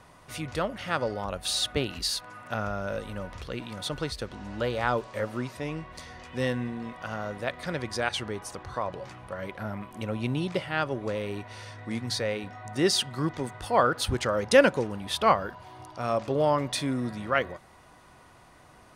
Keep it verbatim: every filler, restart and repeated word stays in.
if you don't have a lot of space, uh, you know, play, you know, someplace to lay out everything, then uh, that kind of exacerbates the problem, right? Um, you know, you need to have a way where you can say this group of parts, which are identical when you start, uh, belong to the right one.